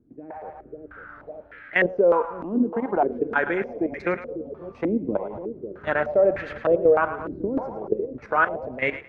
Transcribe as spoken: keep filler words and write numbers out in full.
And so on the pre-production, I basically took Chainblade and I started just playing around with the sources of it and trying to make